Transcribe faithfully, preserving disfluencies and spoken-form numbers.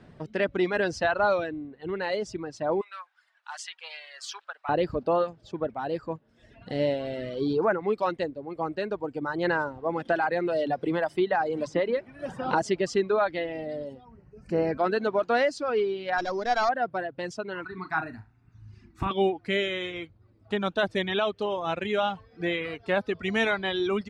Los tres primeros encerrados en, en una décima en segundo, así que súper parejo todo, súper parejo. Eh, y bueno, muy contento, muy contento porque mañana vamos a estar largando de la primera fila ahí en la serie, así que sin duda que, que contento por todo eso y a laburar ahora para, pensando en el ritmo de carrera. Facu, ¿qué, qué notaste en el auto arriba? De, quedaste primero en el último